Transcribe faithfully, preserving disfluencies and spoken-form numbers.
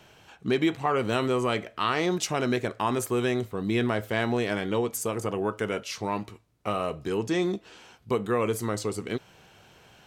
maybe a part of them that was like, I am trying to make an honest living for me and my family, and I know it sucks that I work at a Trump uh, building, but girl, this is my source of income.